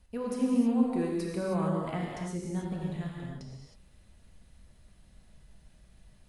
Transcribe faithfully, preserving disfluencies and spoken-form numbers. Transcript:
It will do me more good to go on and act as if nothing had happened.